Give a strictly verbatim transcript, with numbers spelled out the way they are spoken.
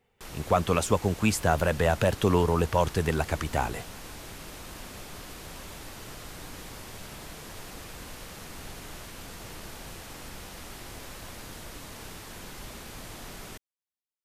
in quanto la sua conquista avrebbe aperto loro le porte della capitale.